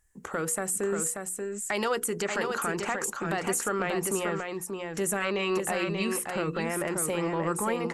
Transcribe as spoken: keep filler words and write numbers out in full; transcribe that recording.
processes. processes. I know it's a different, it's context, a different context, but this reminds, but this me, reminds of me of designing, designing a youth program, a youth and program saying, well, we're going to